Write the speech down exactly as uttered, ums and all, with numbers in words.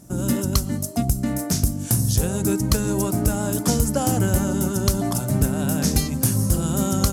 Жігітті оттай қыздары